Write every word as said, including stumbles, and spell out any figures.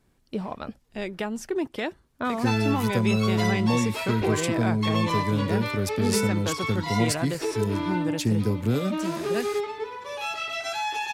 i haven? Eh, ganska mycket. Ja. Exakt hur många vet jag, jag har inte siffror på det. Ökar hela tiden. Till exempel så producerades hundratrettio